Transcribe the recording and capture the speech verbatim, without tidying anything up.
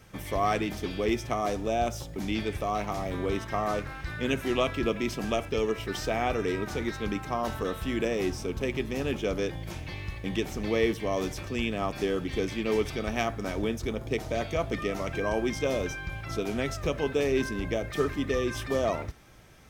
Friday to waist high less, knee to thigh high and waist high. And if you're lucky, there'll be some leftovers for Saturday. It looks like it's going to be calm for a few days, so take advantage of it and get some waves while it's clean out there, because you know what's going to happen. That wind's going to pick back up again like it always does. So the next couple of days, and you got Turkey Day swell.